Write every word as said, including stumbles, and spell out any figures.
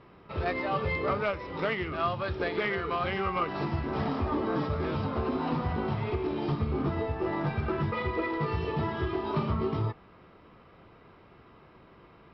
That's Elvis, bro. Oh, that's, thank you. Elvis, thank, thank you very much. Thank you very much.